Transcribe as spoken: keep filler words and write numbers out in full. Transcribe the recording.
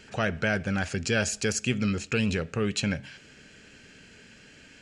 quite bad, then I suggest just give them the stranger approach, innit?